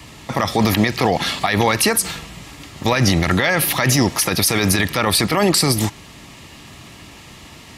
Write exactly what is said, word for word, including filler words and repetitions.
прохода в метро. А его отец, Владимир Гаев, входил, кстати, в совет директоров Ситроникса с двух